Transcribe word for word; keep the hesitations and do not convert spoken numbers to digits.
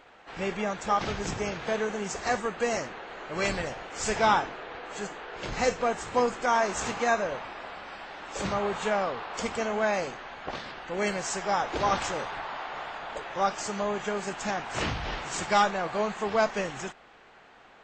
may be on top of his game, better than he's ever been. And wait a minute, Sagat just headbutts both guys together. Samoa Joe kicking away. But wait a minute, Sagat blocks it. Blocks Samoa Joe's attempts. Sagat now going for weapons.